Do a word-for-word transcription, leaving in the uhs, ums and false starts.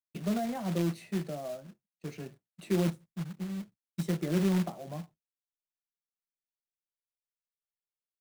东南亚都去的，就是去过一些别的地方岛吗？